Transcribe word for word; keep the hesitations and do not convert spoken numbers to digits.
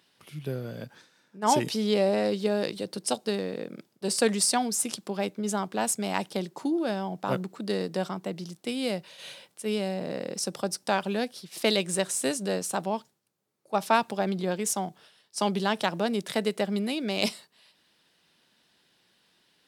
plus... Là, non, c'est... puis il euh, y, a, y a toutes sortes de, de solutions aussi qui pourraient être mises en place, mais à quel coût? Euh, on parle ouais. beaucoup de, de rentabilité. Euh, tu sais, euh, ce producteur-là qui fait l'exercice de savoir quoi faire pour améliorer son, son bilan carbone est très déterminé, mais